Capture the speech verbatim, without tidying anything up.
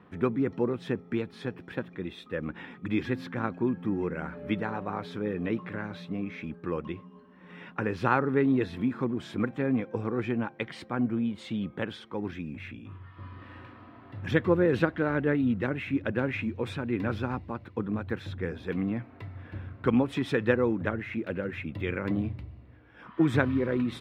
V době po roce pět set před Kristem, kdy řecká kultura vydává své nejkrásnější plody, ale zároveň je z východu smrtelně ohrožena expandující perskou říší. Řekové zakládají další a další osady na západ od mateřské země, k moci se derou další a další tyrani, uzavírají